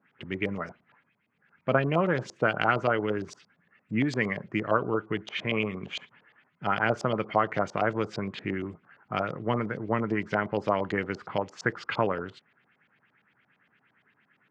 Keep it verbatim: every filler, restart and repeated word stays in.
to begin with. But I noticed that as I was using it, the artwork would change. Uh, as some of the podcasts I've listened to, uh, one of the one of the examples I'll give is called Six Colors.